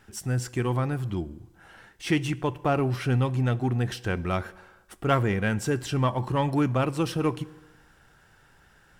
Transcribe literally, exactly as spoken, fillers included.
skierowane w dół. Siedzi podparłszy nogi na górnych szczeblach. W prawej ręce trzyma okrągły, bardzo szeroki